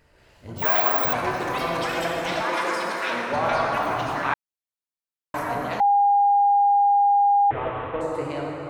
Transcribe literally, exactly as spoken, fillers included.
to him